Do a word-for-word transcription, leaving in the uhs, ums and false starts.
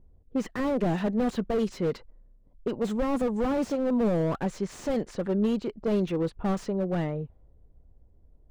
His anger had not abated. It was rather rising the more as his sense of immediate danger was passing away.